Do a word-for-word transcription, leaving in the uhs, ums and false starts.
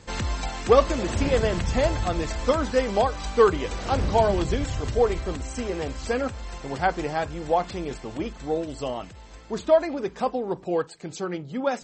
Welcome to C N N ten on this Thursday, March thirtieth. I'm Carl Azuz reporting from the C N N Center, and we're happy to have you watching as the week rolls on. We're starting with a couple reports concerning U S